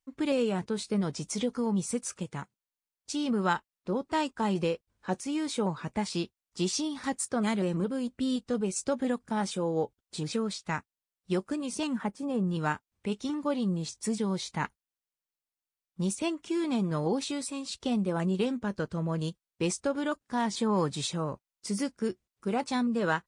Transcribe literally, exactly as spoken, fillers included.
プレイヤーとしての実力を見せつけた。チームは同大会で初優勝を果たし、自身初となる エムブイピー とベストブロッカー賞を受賞した。翌にせんはちねんには北京五輪に出場した。にせんきゅうねんの欧州選手権ではにれんぱとともにベストブロッカー賞を受賞。続くグラチャンでは